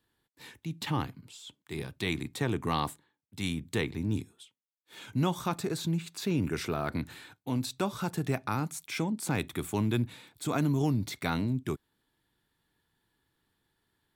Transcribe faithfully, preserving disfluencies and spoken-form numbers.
Die Times, der Daily Telegraph, die Daily News. Noch hatte es nicht zehn geschlagen, und doch hatte der Arzt schon Zeit gefunden zu einem Rundgang durch